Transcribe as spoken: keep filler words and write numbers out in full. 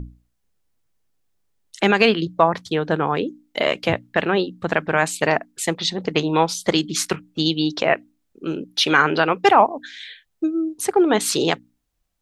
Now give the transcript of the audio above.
E magari li portino da noi, eh, che per noi potrebbero essere semplicemente dei mostri distruttivi che mh, ci mangiano, però mh, secondo me sì,